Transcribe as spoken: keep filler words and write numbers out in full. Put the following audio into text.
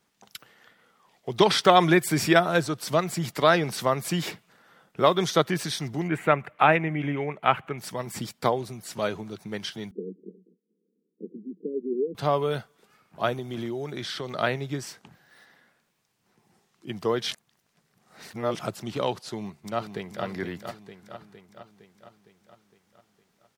Und doch starben letztes Jahr, also zwanzig dreiundzwanzig, laut dem Statistischen Bundesamt eine Million achtundzwanzigtausendzweihundert Menschen in Deutschland. Als ich die Zahl gehört habe, eine Million ist schon einiges. In Deutschland hat es mich auch zum Nachdenken angeregt.